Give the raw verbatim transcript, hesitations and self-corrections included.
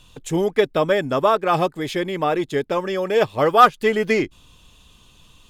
છું કે તમે નવા ગ્રાહક વિશેની મારી ચેતવણીઓને હળવાશથી લીધી.